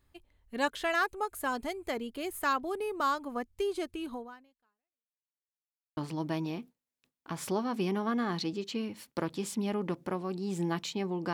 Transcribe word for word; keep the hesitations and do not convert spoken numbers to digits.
રક્ષણાત્મક સાધન તરીકે સાબુની માંગ વધતી jતી હોવાને કારણે Rozlobeně a slova věnovaná řidiči v protisměru doprovodí značně vulgární